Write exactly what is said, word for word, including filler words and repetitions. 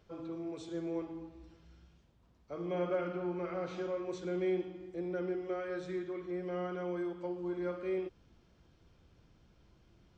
أنتم مسلمون. أما بعد، معاشر المسلمين، إن مما يزيد الإيمان ويقوي اليقين